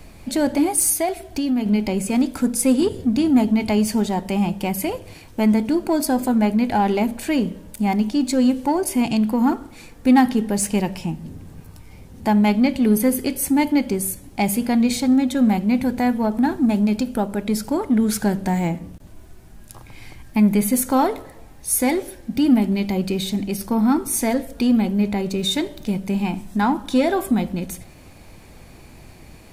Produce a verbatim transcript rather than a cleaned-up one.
जो होते हैं सेल्फ डीमैग्नेटाइज, यानी खुद से ही डीमैग्नेटाइज हो जाते हैं। कैसे? When the two poles of a magnet are left free, यानी कि जो ये पोल्स हैं इनको हम बिना कीपर्स के रखें। The magnet loses it's magnetism, ऐसी कंडीशन में जो मैग्नेट होता है वो अपना मैग्नेटिक प्रॉपर्टीज को लूज करता है। And this is called self demagnetisation, इसको हम सेल्फ डीमैग्नेटाइजेशन कहते हैं। Now care of magnets,